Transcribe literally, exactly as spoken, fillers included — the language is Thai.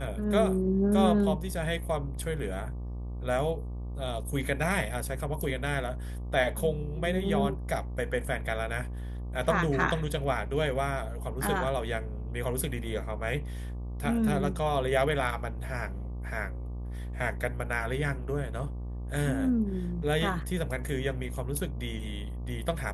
อืก็ก็พร้อมที่มจะให้ความช่วยเหลือแล้วเอ่อคุยกันได้อ่าใช้คำว่าคุยกันได้แล้วแต่คงไม่ได้ย้อนกลับไปเป็นแฟนกันแล้วนะอ่าต้องดูค่ะค่ะต้องดูจังหวะด้วยว่าความรู้สึกว่าเราอ่ายังมีความรู้สึกดีๆกับเขาไหมถ้าอืมถ้าแล้วก็ระยะเวลามันห่างห่างห่างกันมานานหรือยังด้วยเนาะเอออืมและค่ะที่สำคัญคือยังมีความรู้สึกดีดีต้องถาม